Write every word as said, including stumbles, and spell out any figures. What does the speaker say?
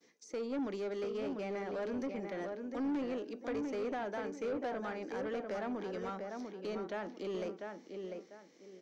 செய்ய முடியவில்லையே என வருந்துகின்றனர். உண்மையில் இப்படி செய்தால்தான் சிவபெருமானின் அருளை பெற முடியுமா என்றால் இல்லை இல்லை